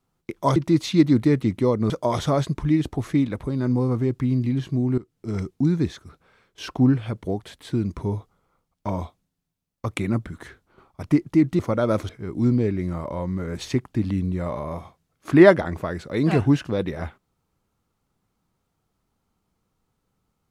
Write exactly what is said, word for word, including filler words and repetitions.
Og det siger de jo, det, at de har gjort noget. Og så også en politisk profil, der på en eller anden måde var ved at blive en lille smule øh, udvisket, skulle have brugt tiden på at, at genopbygge. Og det, det er derfor, der har været udmeldinger om øh, sigtelinjer og flere gange faktisk, og ingen ja. kan huske, hvad det er.